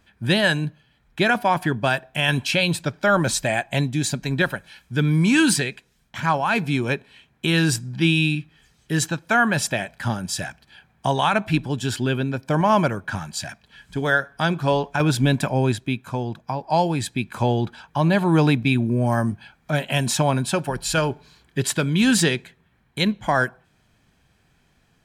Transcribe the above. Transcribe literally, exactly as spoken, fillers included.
Then get up off your butt and change the thermostat and do something different. The music, how I view it, is the is the thermostat concept. A lot of people just live in the thermometer concept, to where I'm cold. I was meant to always be cold. I'll always be cold. I'll never really be warm, uh, and so on and so forth. So it's the music in part